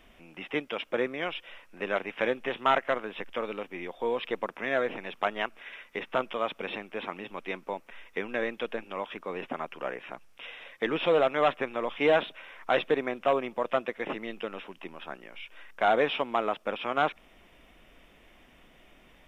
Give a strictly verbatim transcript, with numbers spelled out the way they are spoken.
distintos premios de las diferentes marcas del sector de los videojuegos que por primera vez en España están todas presentes al mismo tiempo en un evento tecnológico de esta naturaleza. El uso de las nuevas tecnologías ha experimentado un importante crecimiento en los últimos años. Cada vez son más las personas